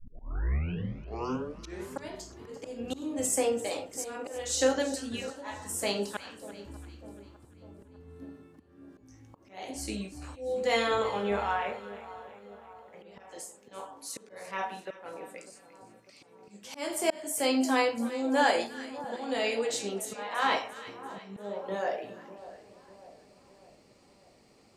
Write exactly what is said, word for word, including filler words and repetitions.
Different, but they mean the same thing. So I'm going to show them to you at the same time. Okay, so you pull down on your eye, and you have this not super happy look on your face. You can say at the same time, mon œil, mon œil, which means my eye. Mon œil.